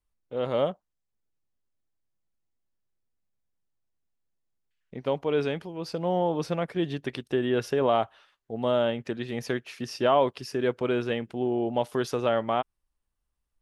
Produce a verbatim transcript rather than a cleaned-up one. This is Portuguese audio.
Aham. Então, por exemplo, você não, você não acredita que teria, sei lá, uma inteligência artificial que seria, por exemplo, uma forças armadas